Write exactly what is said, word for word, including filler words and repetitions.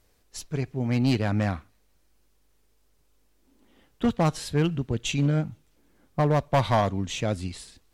spre pomenirea mea. Tot astfel, după cină, a luat paharul și a zis: